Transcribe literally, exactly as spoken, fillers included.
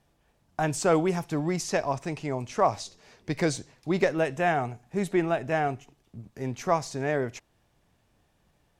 And so we have to reset our thinking on trust, because we get let down. Who's been let down in trust, in an area of trust?